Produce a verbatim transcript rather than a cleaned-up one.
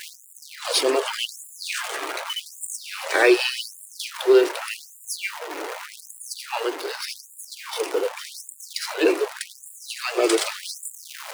Sono tra i due momenti